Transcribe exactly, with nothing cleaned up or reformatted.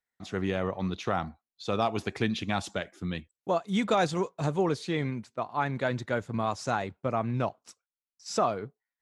Riviera on the tram. So that was the clinching aspect for me. Well, you guys have all assumed that I'm going to go for Marseille, but I'm not. So